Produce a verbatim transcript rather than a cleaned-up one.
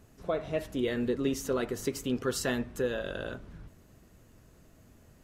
Quite hefty, and it leads to like a sixteen percent uh,